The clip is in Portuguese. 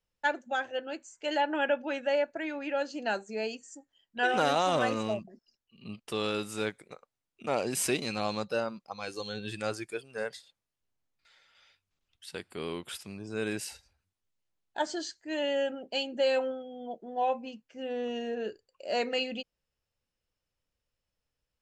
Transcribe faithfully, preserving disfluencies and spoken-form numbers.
tarde barra noite, se calhar não era boa ideia para eu ir ao ginásio, é isso? Normalmente são mais Não, homens. não estou a dizer que não. Não, sim, normalmente há, há mais homens no ginásio que as mulheres. Por isso é que eu costumo dizer isso. Achas que ainda é um, um hobby que é maioria